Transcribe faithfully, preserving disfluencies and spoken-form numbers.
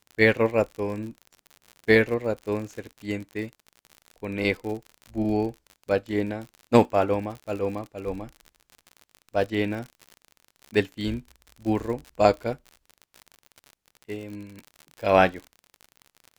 perro, ratón, perro, ratón, serpiente, conejo, búho, ballena, no, paloma, paloma, paloma, ballena, delfín, burro, vaca, em, caballo.